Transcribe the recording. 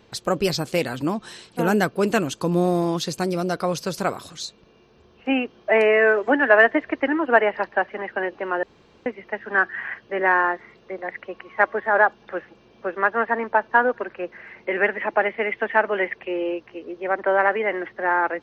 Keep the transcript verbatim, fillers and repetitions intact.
las propias aceras, ¿no? Yolanda, cuéntanos, ¿cómo se están llevando a cabo estos trabajos? Sí, eh, bueno, la verdad es que tenemos varias actuaciones con el tema de y esta es una de las de las que quizá pues ahora pues pues más nos han impactado, porque el ver desaparecer estos árboles que, que llevan toda la vida en nuestra